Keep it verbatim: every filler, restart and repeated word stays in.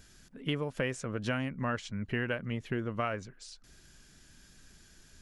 The evil face of a giant Martian peered at me through the visors.